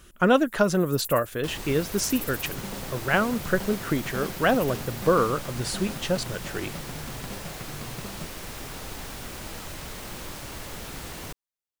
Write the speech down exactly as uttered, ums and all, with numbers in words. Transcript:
Another cousin of the starfish is the sea urchin, a round, prickly creature rather like the burr of the sweet chestnut tree.